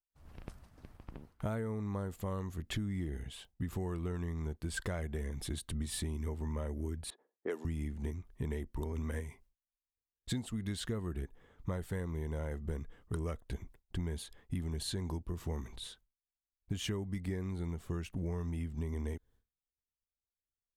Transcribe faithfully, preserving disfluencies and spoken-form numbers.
I owned my farm for two years before learning that the sky dance is to be seen over my woods every evening in April and May. Since we discovered it, my family and I have been reluctant to miss even a single performance. The show begins on the first warm evening in April.